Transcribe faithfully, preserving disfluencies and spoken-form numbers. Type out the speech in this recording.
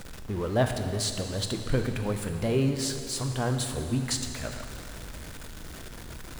We were left in this domestic purgatory for days, sometimes for weeks together.